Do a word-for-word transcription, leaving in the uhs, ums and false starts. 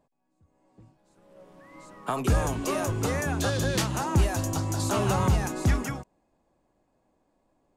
I'm gone, yeah, yeah, yeah, so long.